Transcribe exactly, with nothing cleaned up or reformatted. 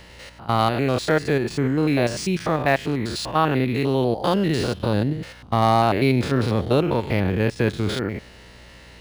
Uh, you know, start to, to really uh, see Trump actually respond and maybe get a little undisciplined uh, in terms of a political candidate to, to a certain